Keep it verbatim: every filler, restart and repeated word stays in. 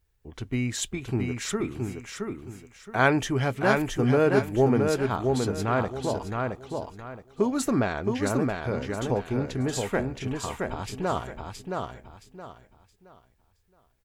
to be speaking to be the, truth, speaking the truth, and to have left to the murdered left woman's the murdered house woman's at nine o'clock. Nine o'clock. Who was the man? Who was the man? Heard Janet talking Heard to Miss French at half past nine. Past nine. Past nine.